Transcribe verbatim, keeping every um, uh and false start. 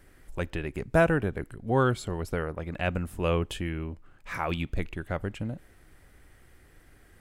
Like, did it get better? Did it get worse? Or was there like an ebb and flow to how you picked your coverage in it?